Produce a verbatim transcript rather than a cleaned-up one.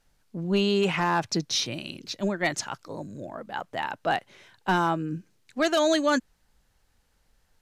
we have to change. And we're going to talk a little more about that. But um, we're the only ones